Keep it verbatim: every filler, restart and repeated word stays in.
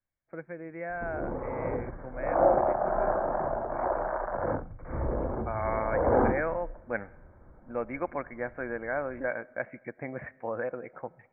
Preferiría eh, comer Ah, yo creo, bueno, lo digo porque ya soy delgado, ya así que tengo ese poder de comer.